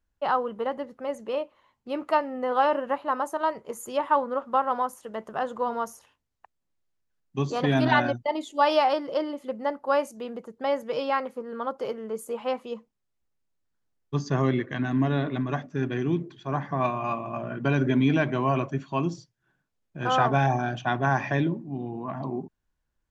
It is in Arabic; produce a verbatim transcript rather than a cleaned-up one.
أو البلاد اللي بتتميز بإيه، يمكن نغيّر الرحلة مثلًا السياحة ونروح برّه مصر، ما تبقاش جوّه مصر. يعني بُصّي احكِ لي عن أنا لبنان شوية، إيه ال إيه اللي في لبنان كويس ب بتتميز بإيه يعني في المناطق السياحية فيها؟ بُصّي هاقول لِك، أنا مرّة لمّا رُحت بيروت بصراحة البلد جميلة، جوّها لطيف خالص، آآ آه. شعبها شعبها حلو و